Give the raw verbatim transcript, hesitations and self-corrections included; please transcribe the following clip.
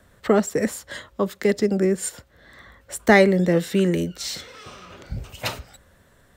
process of getting this style in the village.